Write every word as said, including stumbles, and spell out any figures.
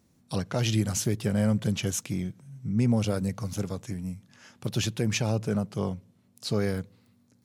ale každý na světě, nejenom ten český, mimořádně konzervativní, protože to jim šáháte na to, co je